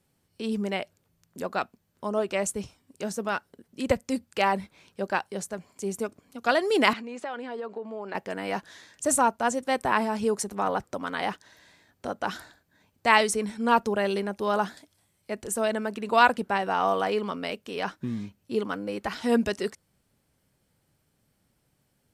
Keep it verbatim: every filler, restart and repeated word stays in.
ihminen, joka on oikeasti, josta mä itse tykkään, joka, josta, siis, joka olen minä, niin se on ihan jonkun muun näköinen. Ja se saattaa sitten vetää ihan hiukset vallattomana ja tota, täysin naturellina tuolla. Että se on enemmänkin niin kuin arkipäivää olla ilman meikkiä ja mm. ilman niitä hömpötyksiä.